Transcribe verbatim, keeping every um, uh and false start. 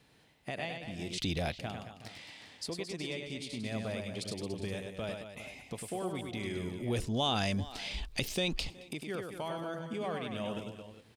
at ag p h d dot com. So we'll get to the Ag P H D mailbag in just a little bit, but before we do, with Lyme, I think if you're a farmer, you already know that